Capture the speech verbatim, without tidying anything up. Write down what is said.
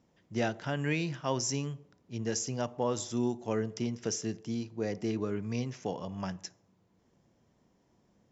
they are currently housing in the Singapore Zoo quarantine facility where they will remain for a month